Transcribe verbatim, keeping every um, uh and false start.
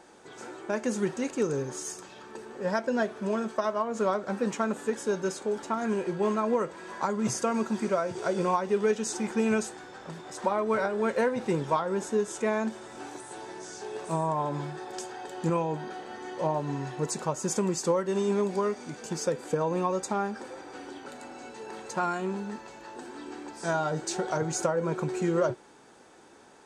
That is ridiculous. It happened like more than five hours ago. I've, I've been trying to fix it this whole time and it will not work. I restart my computer. I, I you know, I did registry cleaners, spyware, adware, everything, viruses scan. Um, you know, um, what's it called? System restore didn't even work. It keeps like failing all the time. Time. Uh, I, I restarted my computer. I